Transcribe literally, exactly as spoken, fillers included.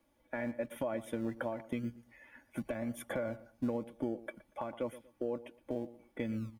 An advisor regarding the Danske Notbog, part of Ordbogen.